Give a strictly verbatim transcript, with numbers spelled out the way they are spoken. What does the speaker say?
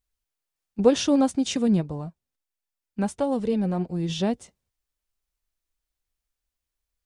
Больше у нас ничего не было. Настало время нам уезжать.